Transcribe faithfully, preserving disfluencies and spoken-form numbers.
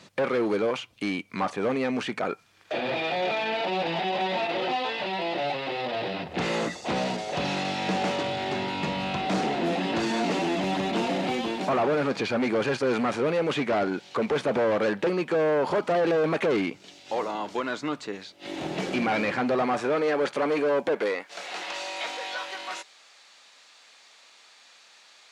R V dos y Macedonia Musical. Hola, buenas noches amigos, esto es Macedonia Musical, compuesta por el técnico J L McKay. Hola, buenas noches. Y manejando la Macedonia, vuestro amigo Pepe.